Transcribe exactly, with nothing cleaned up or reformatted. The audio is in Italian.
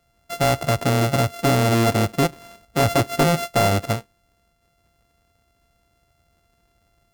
Centrata in migrazione delle reti, la sezione storica.